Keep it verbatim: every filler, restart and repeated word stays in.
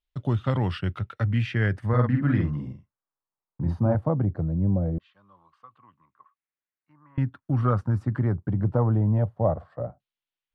такой хороший, как обещает в объявлении. Мясная фабрика, нанимающая новых сотрудников, имеет ужасный секрет приготовления фарша.